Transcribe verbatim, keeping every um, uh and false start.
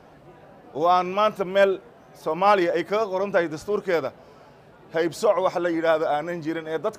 oo aan maanta meel Soomaaliya ay kaga qoran tahay dastuurkeeda haybsooc waxa la yiraahdo aanan jirin ee dadka